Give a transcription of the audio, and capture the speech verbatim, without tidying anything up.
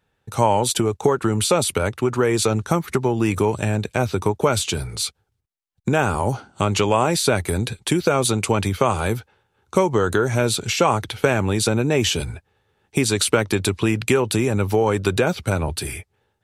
Calls to a courtroom suspect would raise uncomfortable legal and ethical questions. Now, on July second, two thousand twenty-five, Kohberger has shocked families and a nation. He's expected to plead guilty and avoid the death penalty.